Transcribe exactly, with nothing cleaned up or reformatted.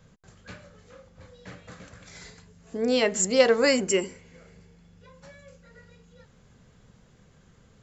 нет сбер выйди